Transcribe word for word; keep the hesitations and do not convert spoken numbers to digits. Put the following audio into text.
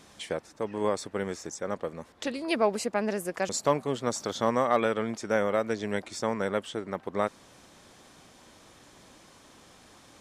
świat. To była super inwestycja, na pewno. Czyli nie bałby się pan ryzyka? Stonką już nastraszono, ale rolnicy dają radę, ziemniaki są najlepsze na Podlasiu.